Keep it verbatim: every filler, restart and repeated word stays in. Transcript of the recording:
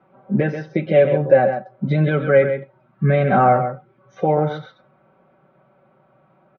despicable that gingerbread men are forced